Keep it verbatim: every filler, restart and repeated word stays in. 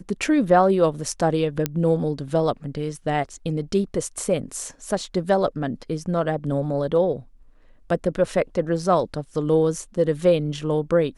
The true value of the study of abnormal development is that, in the deepest sense, such development is not abnormal at all, but the perfected result of the laws that avenge law breach.